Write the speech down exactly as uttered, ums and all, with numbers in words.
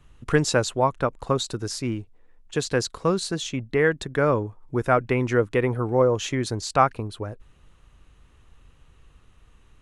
The princess walked up close to the sea, just as close as she dared to go, without danger of getting her royal shoes and stockings wet.